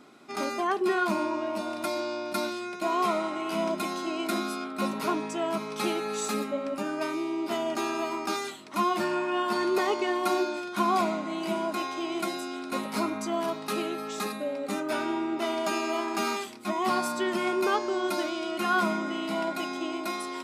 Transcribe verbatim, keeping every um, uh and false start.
'cause I'd know it. But all the other kids with the pumped up kicks, you better run, better run, how to run my gun. All the other kids with the pumped up kicks, you better run, better run, faster than my bullet. All the